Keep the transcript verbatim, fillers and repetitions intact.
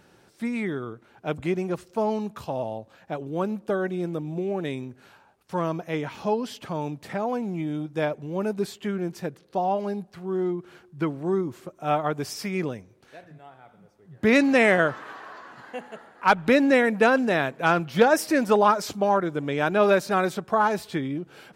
Fear of getting a phone call at one thirty in the morning from a host home telling you that one of the students had fallen through the roof uh, or the ceiling. That did not happen this weekend. Been there. I've been there and done that. Um, Justin's a lot smarter than me. I know that's not a surprise to you,